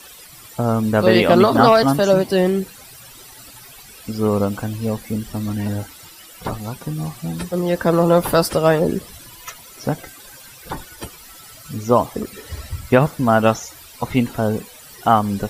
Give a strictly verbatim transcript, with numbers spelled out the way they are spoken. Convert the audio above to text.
Ähm, da so, werde ich auch nicht nachpflanzen. Bitte hin. So, dann kann hier auf jeden Fall meine Baracke noch hin. Und hier kann noch eine Försterei hin. Zack. So. Wir hoffen mal, dass auf jeden Fall ähm, das